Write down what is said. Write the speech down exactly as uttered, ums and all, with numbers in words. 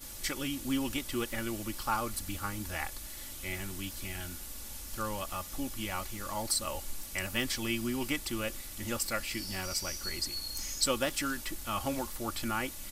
Eventually, we will get to it, and there will be clouds behind that. And we can throw a, a poopy out here also. And eventually, we will get to it, and he'll start shooting at us like crazy. So that's your t uh, homework for tonight.